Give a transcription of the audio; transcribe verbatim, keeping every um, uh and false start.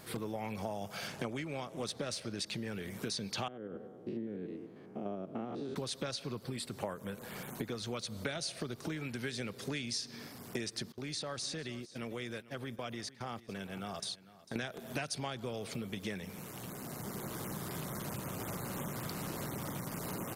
for the long haul, and we want what's best for this community, this entire community. Uh, what's best for the police department, because what's best for the Cleveland Division of Police is to police our city in a way that everybody is confident in us. And that, that's my goal from the beginning.